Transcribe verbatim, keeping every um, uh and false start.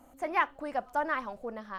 ฉันอยากคุยกับเจ้านายของคุณนะคะ